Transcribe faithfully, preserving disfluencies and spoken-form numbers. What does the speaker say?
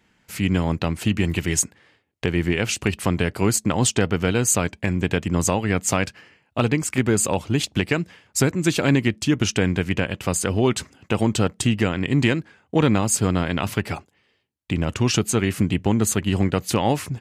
Delfine und Amphibien gewesen. Der W W F spricht von der größten Aussterbewelle seit Ende der Dinosaurierzeit. Allerdings gäbe es auch Lichtblicke, so hätten sich einige Tierbestände wieder etwas erholt, darunter Tiger in Indien oder Nashörner in Afrika. Die Naturschützer riefen die Bundesregierung dazu auf,